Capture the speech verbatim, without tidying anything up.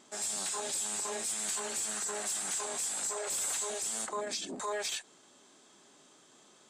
Push, push.